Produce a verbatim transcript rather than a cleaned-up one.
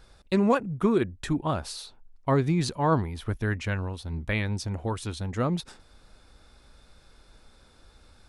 And what good to us are these armies with their generals and bands and horses and drums?